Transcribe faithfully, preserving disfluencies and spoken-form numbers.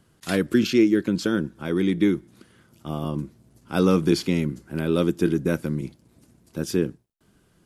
I appreciate your concern. I really do. Um, I love this game, and I love it to the death of me. That's it.